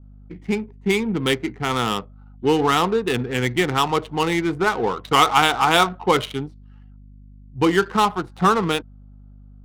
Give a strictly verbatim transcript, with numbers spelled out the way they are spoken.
team to make it kind of well-rounded? And, and again, how much money does that work? So I, I have questions. But your conference tournament